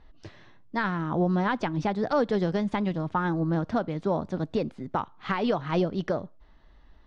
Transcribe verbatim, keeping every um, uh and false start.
那我们要讲一下，就是二九九跟三九九的方案，我们有特别做这个电子报，还有还有一个